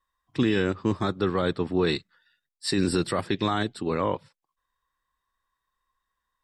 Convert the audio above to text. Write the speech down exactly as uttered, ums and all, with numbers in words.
clear who had the right of way, since the traffic lights were off.